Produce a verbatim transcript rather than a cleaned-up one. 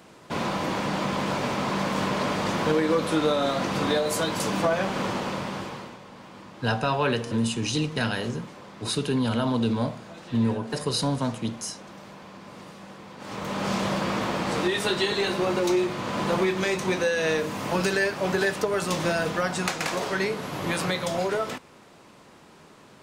Then we go to the to the other side to the fryer. La parole est à Monsieur Gilles Carrez pour soutenir l'amendement numéro quatre cent vingt-huit. So this is a jelly as well that we that we made with the, all the all the leftovers of the branches of the broccoli. We just make a water.